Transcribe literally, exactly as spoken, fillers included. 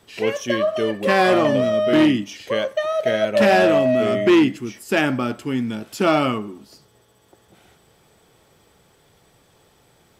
What you doing cat on the beach? Cat, cat, cat on, on the beach. beach with sand between the toes.